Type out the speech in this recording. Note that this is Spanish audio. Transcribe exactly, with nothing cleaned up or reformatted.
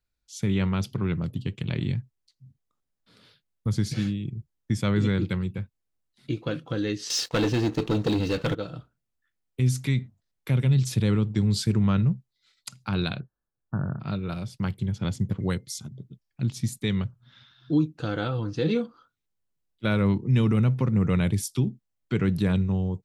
sería más problemática que la I A. No sé si, si sabes del temita. ¿Y cuál, cuál es, cuál es ese tipo de inteligencia cargada? Es que cargan el cerebro de un ser humano a, la, a, a las máquinas, a las interwebs, al, al sistema. Uy, carajo, ¿en serio? Claro, neurona por neurona eres tú, pero ya no